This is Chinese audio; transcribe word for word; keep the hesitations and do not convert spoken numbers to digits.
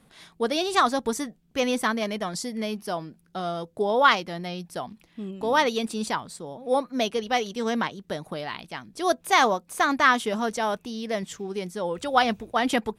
我的言情小说不是便利商店那种，是那种呃国外的那一种、嗯、国外的言情小说，我每个礼拜一定会买一本回来这样。结果在我上大学后交了第一任初恋之后，我就完全不完全不